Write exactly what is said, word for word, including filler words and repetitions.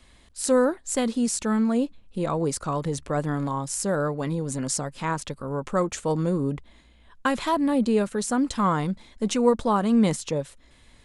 "Sir," said he sternly, he always called his brother-in-law sir when he was in a sarcastic or reproachful mood, "I've had an idea for some time that you were plotting mischief.